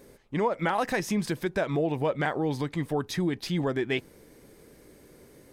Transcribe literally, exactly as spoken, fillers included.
You know what? Malachi seems to fit that mold of what Matt Rhule's looking for to a T, where they... they